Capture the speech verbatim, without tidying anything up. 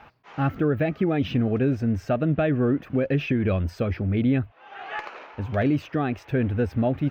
after evacuation orders in southern Beirut were issued on social media. Israeli strikes turned this multi